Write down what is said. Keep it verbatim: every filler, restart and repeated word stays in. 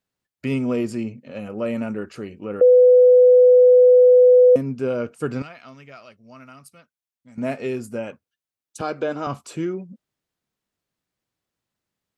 being lazy, and laying under a tree, literally. And uh, for tonight, I only got like one announcement, and that is that Todd Benhoff two